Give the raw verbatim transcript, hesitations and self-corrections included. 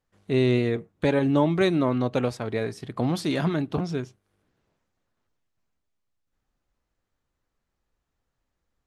Eh, pero el nombre no, no te lo sabría decir. ¿Cómo se llama entonces?